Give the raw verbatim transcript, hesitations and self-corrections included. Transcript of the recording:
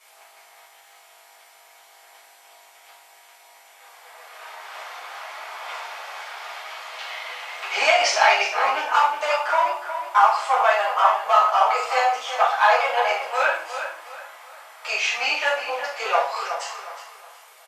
Hier ist eine Brunnenabdeckung, auch von meinem Amtmann angefertigt nach eigenen Entwürfen, geschmiedet und gelocht.